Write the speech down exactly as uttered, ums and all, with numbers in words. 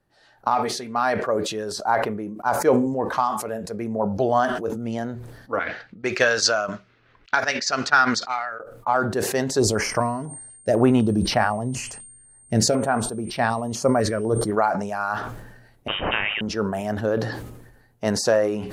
Obviously, my approach is I can be, I feel more confident to be more blunt with men. Right. Because um, I think sometimes our our defenses are strong, that we need to be challenged. And sometimes to be challenged, somebody's got to look you right in the eye and challenge your manhood and say,